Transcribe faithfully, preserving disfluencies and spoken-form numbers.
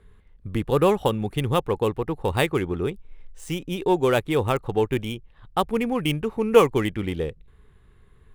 বিপদৰ সন্মুখীন হোৱা প্ৰকল্পটোক সহায় কৰিবলৈ চি ই অ' গৰাকী অহাৰ খবৰটো দি আপুনি মোৰ দিনটো সুন্দৰ কৰি তুলিলে।